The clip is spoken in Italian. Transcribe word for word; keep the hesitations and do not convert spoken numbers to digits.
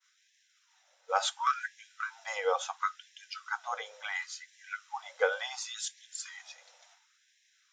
La squadra comprendeva soprattutto giocatori inglesi, alcuni gallesi e scozzesi.